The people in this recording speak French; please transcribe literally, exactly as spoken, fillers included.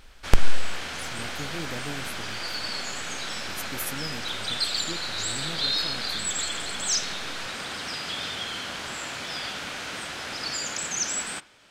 Son intérêt est d'abord historique. Le spécimen est identifié par une nomenclature latine.